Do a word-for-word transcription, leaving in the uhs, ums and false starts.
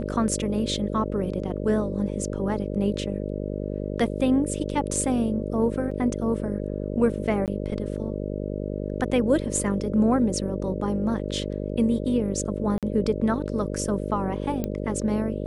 consternation operated at will on his poetic nature. The things he kept saying over and over were very pitiful, but they would have sounded more miserable by much in the ears of one who did not look so far ahead as Mary.